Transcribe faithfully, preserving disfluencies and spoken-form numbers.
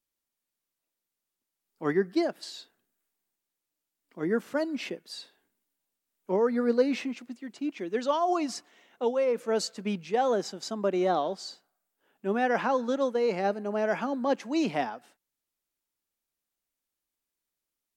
or your gifts, or your friendships, or your relationship with your teacher. There's always a way for us to be jealous of somebody else, no matter how little they have and no matter how much we have.